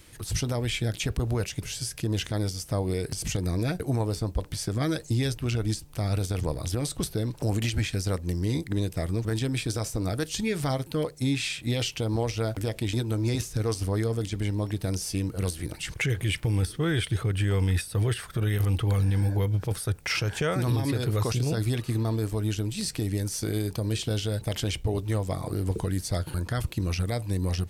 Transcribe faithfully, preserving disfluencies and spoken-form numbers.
sprzedały się jak ciepłe bułeczki. Wszystkie mieszkania zostały sprzedane, umowy są podpisywane i jest duża lista rezerwowa. W związku z tym umówiliśmy się z radnymi gminy Tarnów. Będziemy się zastanawiać, czy nie warto iść jeszcze może w jakieś jedno miejsce rozwojowe, gdzie będziemy mogli ten S I M rozwinąć. Czy jakieś pomysły, jeśli chodzi o miejscowość, w której ewentualnie mogłaby powstać trzecia no inicjatywa mamy w Koszyczach Wielkich mamy Woli Rzymdziskiej, więc to myślę, że ta część południowa w okolicach Łękawki, może Radnej, może